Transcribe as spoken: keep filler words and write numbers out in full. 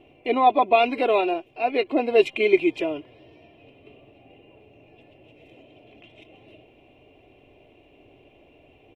इनू आपां बंद करवाना। आ वेखो इहदे विच की लिखीचा हुण